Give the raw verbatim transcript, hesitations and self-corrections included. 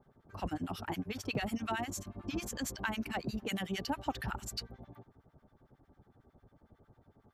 kommen noch ein wichtiger Hinweis. Dies ist ein K I-generierter Podcast.